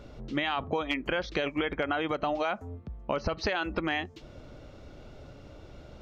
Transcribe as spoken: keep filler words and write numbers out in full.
मैं आपको interest calculate करना भी बताऊंगा और सबसे अंत में